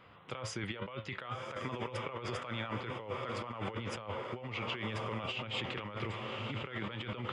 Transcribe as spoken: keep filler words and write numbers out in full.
trasy Via Baltica. Tak na dobrą sprawę zostanie nam tylko tak zwana obwodnica Łomży, czyli niespełna trzynaście kilometrów i projekt będzie domknięty.